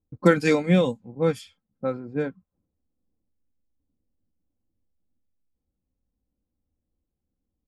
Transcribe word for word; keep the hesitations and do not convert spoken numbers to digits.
quarenta e um mil, o roxo, estás a dizer?